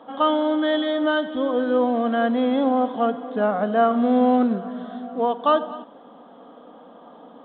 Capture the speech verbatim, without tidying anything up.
قوم لم تؤذونني وقد تعلمون وقد